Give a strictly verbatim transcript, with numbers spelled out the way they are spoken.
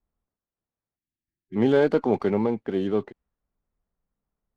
A mí la neta como que no me han creído que